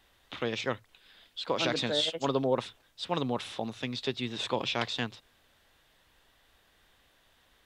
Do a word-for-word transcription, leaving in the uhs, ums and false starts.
Pretty sure. Scottish accent is one of the more it's one of the more fun things to do. The Scottish accent.